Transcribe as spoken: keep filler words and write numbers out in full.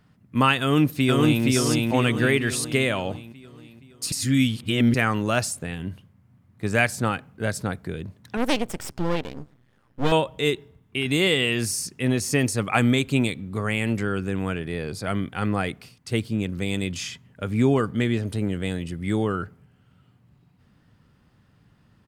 my own feelings, own feelings on a greater scale to him down less than, because that's not that's not good. I don't think it's exploiting. Well, it it is in a sense of I'm making it grander than what it is. I'm I'm like taking advantage of your maybe I'm taking advantage of your